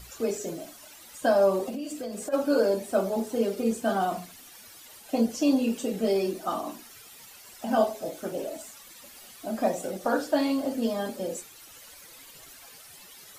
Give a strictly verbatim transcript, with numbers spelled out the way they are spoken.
twisting it. So he's been so good, so we'll see if he's going to continue to be um, helpful for this. Okay, so the first thing, again, is